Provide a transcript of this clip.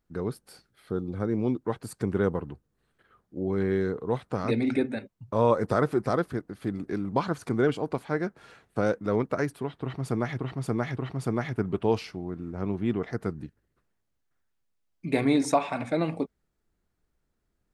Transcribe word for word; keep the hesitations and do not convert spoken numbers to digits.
اتجوزت في الهانيمون، رحت اسكندريه برضو، ورحت قعدت. جميل جدا. اه انت عارف، انت عارف في ال- البحر في اسكندريه مش الطف حاجه. فلو انت عايز تروح، تروح مثلا ناحيه تروح مثلا ناحيه تروح مثلا ناحيه البطاش والهانوفيل والحتت دي. جميل، صح. انا فعلا كنت